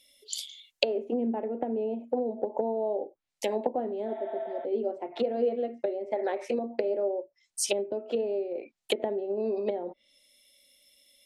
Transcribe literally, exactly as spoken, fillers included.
Eh, sin embargo, también es como un poco, tengo un poco de miedo, porque como te digo, o sea, quiero vivir la experiencia al máximo, pero siento que, que también me da un